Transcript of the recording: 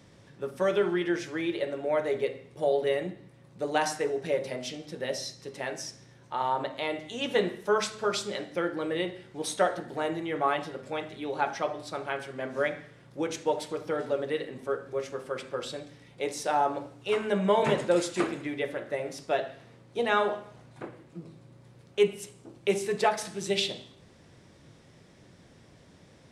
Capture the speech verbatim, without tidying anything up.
The further readers read and the more they get pulled in, the less they will pay attention to this, to tense. Um, and even first person and third limited will start to blend in your mind to the point that you will have trouble sometimes remembering which books were third limited and for, which were first person. It's um, in the moment those two can do different things, but you know, it's, it's the juxtaposition.